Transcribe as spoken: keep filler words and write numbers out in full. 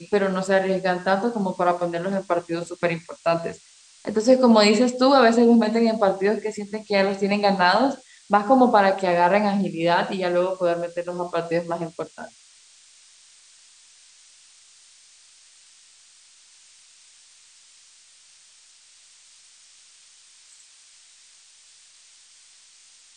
pero no se arriesgan tanto como para ponerlos en partidos súper importantes. Entonces, como dices tú, a veces los meten en partidos que sienten que ya los tienen ganados, más como para que agarren agilidad y ya luego poder meterlos a partidos más importantes.